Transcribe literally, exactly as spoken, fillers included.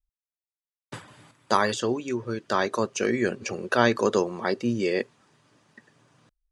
大嫂要去大角嘴洋松街嗰度買啲嘢